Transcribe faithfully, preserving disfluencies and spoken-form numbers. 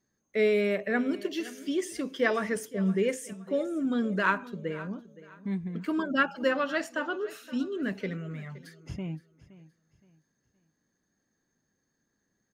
Eh, era muito difícil que ela respondesse com o mandato dela, Uhum. porque o mandato dela já estava no fim naquele momento. Sim.